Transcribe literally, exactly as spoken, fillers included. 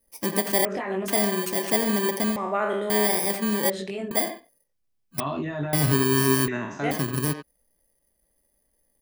انت اتفرجت على مثلا مسلسل من الاتنين مع بعض اللي هو غاث من الاشجان ده؟ اه يا لهوي ده مسلسل بجد.